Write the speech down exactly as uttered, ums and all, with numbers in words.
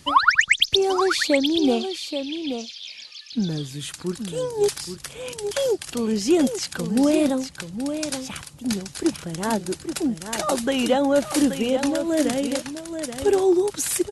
pela chaminé. Pela chaminé. Mas os porquinhos, inteligentes como eram, como eram, já tinham preparado um caldeirão a ferver na lareira para o lobo se